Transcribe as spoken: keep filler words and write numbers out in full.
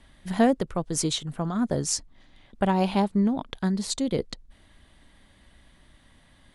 I've heard the proposition from others, but I have not understood it.